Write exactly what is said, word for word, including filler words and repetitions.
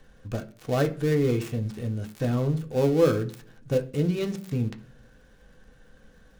but slight variations in the sounds or words, the Indians seemed